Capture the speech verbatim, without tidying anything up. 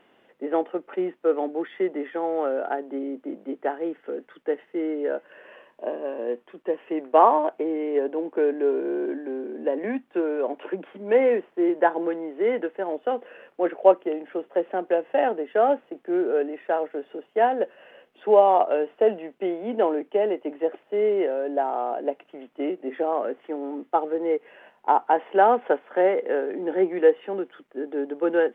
les entreprises peuvent embaucher des gens euh, à des, des, des tarifs tout à fait, euh, euh, tout à fait bas. Et donc, le, le, la lutte, entre guillemets, c'est d'harmoniser, de faire en sorte... Moi, je crois qu'il y a une chose très simple à faire, déjà, c'est que euh, les charges sociales soient euh, celles du pays dans lequel est exercée euh, la, l'activité. Déjà, euh, si on parvenait à, à cela, ça serait euh, une régulation de, tout, de, de bonne